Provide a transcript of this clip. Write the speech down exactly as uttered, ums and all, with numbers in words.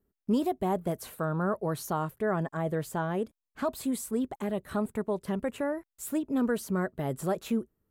Need a bed that's firmer or softer on either side? Helps you sleep at a comfortable temperature? Sleep Number smart beds let you